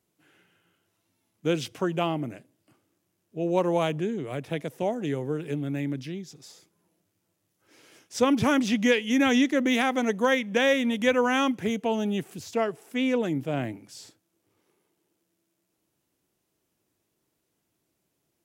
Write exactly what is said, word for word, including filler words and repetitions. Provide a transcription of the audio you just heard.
that is predominant. Well, what do I do? I take authority over it in the name of Jesus. Sometimes you get, you know, you could be having a great day and you get around people and you start feeling things.